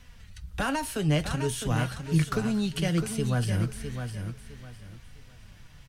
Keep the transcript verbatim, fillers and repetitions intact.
Par la fenêtre, le soir, il communiquait avec ses voisins.